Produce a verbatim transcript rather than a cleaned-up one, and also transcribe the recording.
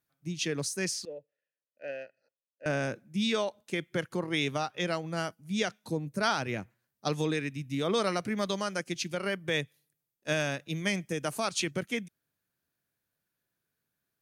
dice lo stesso eh, eh, Dio che percorreva era una via contraria al volere di Dio. Allora la prima domanda che ci verrebbe eh, in mente da farci è perché